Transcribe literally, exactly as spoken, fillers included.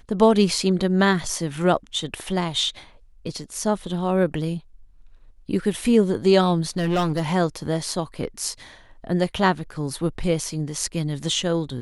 The body seemed a mass of ruptured flesh. It had suffered horribly. You could feel that the arms no longer held to their sockets, and the clavicles were piercing the skin of the shoulders.